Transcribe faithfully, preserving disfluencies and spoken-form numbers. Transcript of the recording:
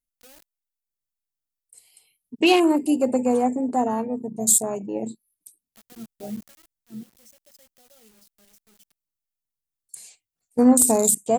Bien, aquí que te quería contar algo que pasó ayer. Tú no sabes qué.